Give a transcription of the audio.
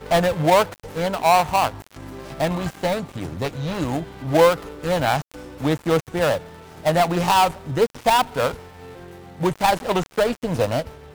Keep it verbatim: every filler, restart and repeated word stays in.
and it works in our hearts. And we thank you that you work in us with your Spirit, and that we have this chapter, which has illustrations in it,